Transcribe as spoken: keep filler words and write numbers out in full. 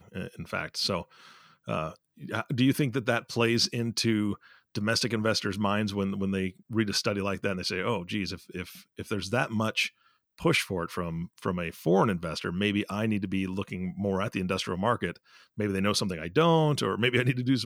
in fact. So uh, do you think that that plays into domestic investors' minds when, when they read a study like that and they say, oh, geez, if, if, if there's that much push for it from, from a foreign investor, maybe I need to be looking more at the industrial market. Maybe they know something I don't, or maybe I need to do